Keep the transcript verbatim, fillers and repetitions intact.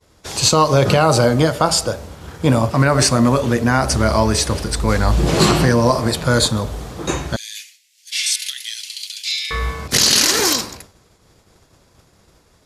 to sort their cars out and get faster. You know, I mean, obviously I'm a little bit narked about all this stuff that's going on. I feel a lot of it's personal.